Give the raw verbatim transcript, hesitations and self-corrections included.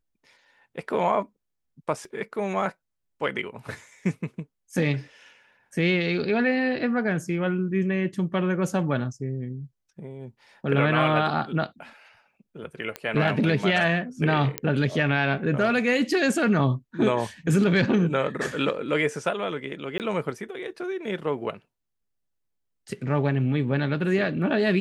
Es como más, pas- es como más poético. Sí, sí, igual es, es bacán, sí, igual Disney ha hecho un par de cosas buenas, sí. Sí, Por lo pero menos, no, la, ah, no, la trilogía nueva la es muy mala. trilogía, Sí, no, la trilogía no, no era. De todo lo no, que ha hecho, eso no. no. Eso es lo peor. No, lo, lo que se salva, lo que, lo que es lo mejorcito que ha hecho Disney es Rogue One. Sí, Rogue One es muy buena. El otro día Sí, no la había